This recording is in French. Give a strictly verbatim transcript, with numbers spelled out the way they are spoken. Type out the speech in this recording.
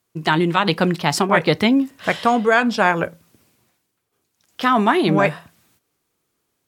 dans l'univers des communications ouais. marketing. Fait que ton brand gère-le. Quand même. Oui.